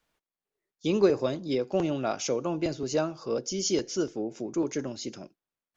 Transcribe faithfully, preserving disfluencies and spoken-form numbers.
银轨魂也共用了手动变速箱和机械伺服辅助制动系统。